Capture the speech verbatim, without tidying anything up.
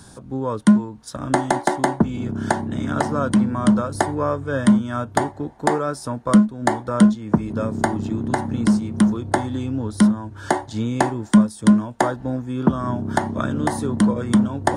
Aos poucos a mente subia, nem as lágrimas da sua velhinha tocou o coração pra tu mudar de vida. Fugiu dos princípios, foi pela emoção. Dinheiro fácil não faz bom vilão. Vai no seu corre, não